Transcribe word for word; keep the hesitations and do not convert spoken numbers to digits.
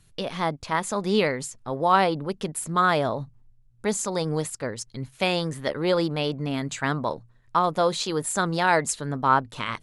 It had tasseled ears, a wide, wicked smile, bristling whiskers, and fangs that really made Nan tremble, although she was some yards from the bobcat.